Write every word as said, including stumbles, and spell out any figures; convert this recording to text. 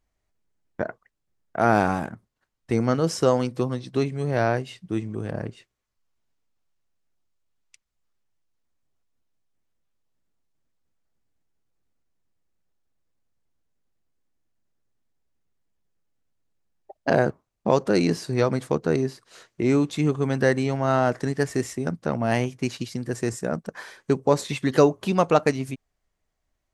Ah, tem uma noção, em torno de dois mil reais, dois mil reais. É, falta isso, realmente falta isso. Eu te recomendaria uma trinta sessenta, uma R T X trinta sessenta. Eu posso te explicar o que uma placa de vídeo.